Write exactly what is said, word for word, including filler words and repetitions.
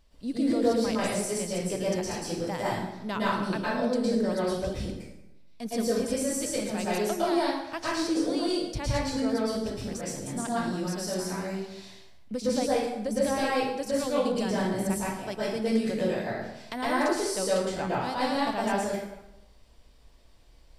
You can, you can go, go to my assistants and get in touch with them. Not, not me. I'm, I'm only doing the girls with the pink. And so, and so his assistant goes, oh, oh yeah, actually, she's only tattooing the girls with the pink wristbands. It's not you, I'm so sorry. But she's like, like this, this guy, this, this girl will be done in a second. Like, like then you could go to her. And I was just so turned off by that, that I was like,